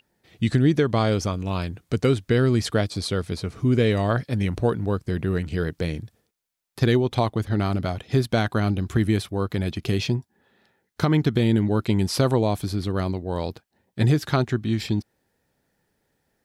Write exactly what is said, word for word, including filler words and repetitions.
You can read their bios online, but those barely scratch the surface of who they are and the important work they're doing here at Bain. Today we'll talk with Hernan about his background and previous work in education, coming to Bain and working in several offices around the world, and his contributions.